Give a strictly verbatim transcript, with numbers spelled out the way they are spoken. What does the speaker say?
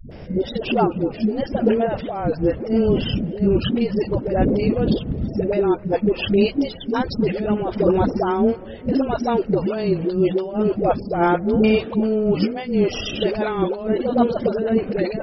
Nessa primeira fase, temos, temos quinze cooperativas que receberam aqui os kits. Antes tiveram uma formação, essa formação que vem do ano passado, e com os meninos chegaram agora, então estamos a fazer a entrega